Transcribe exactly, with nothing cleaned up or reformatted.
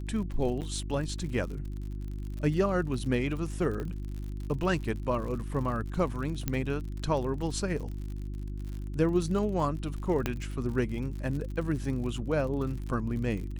two poles spliced together. A yard was made of a third. A blanket borrowed from our coverings made a tolerable sail. There was no want of cordage for the rigging, and everything was well and firmly made.